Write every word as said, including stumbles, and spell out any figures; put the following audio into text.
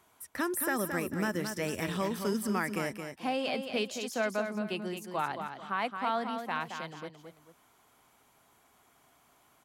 Come celebrate Mother's Day at Whole Foods Market. Hey, it's Paige DeSorbo from Giggly Squad. High quality fashion with